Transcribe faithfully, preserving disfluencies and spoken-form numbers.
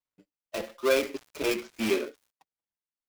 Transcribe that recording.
at great escape field.